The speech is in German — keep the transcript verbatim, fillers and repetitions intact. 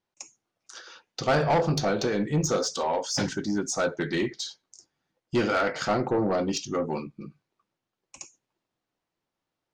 Drei Aufenthalte in Inzersdorf sind für diese Zeit belegt; ihre Erkrankung war nicht überwunden.